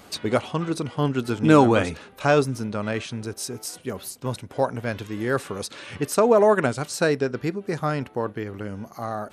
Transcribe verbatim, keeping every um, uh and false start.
We got hundreds and hundreds of new no members, way. thousands in donations. It's it's you know it's the most important event of the year for us. It's so well organised. I have to say that the people behind Bord Bia Bloom are